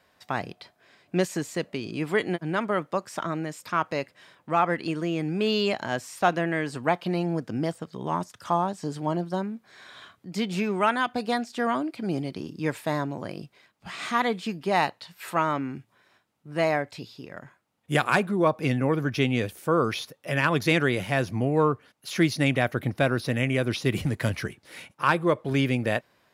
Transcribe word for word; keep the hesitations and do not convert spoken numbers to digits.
fight, Mississippi. You've written a number of books on this topic. Robert E. Lee and Me, A Southerner's Reckoning with the Myth of the Lost Cause is one of them. Did you run up against your own community, your family? How did you get from there to here? Yeah, I grew up in Northern Virginia first, and Alexandria has more streets named after Confederates than any other city in the country. I grew up believing that